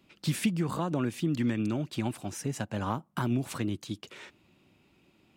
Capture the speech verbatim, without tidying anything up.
qui figurera dans le film du même nom, qui en français s'appellera Amour frénétique.